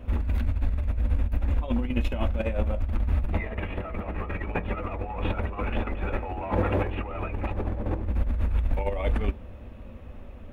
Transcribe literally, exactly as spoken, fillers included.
Call Marina Shop. I have a. Yeah, just have it on for the good to that water cycle. It's empty the full lock, it's swelling. Alright, good.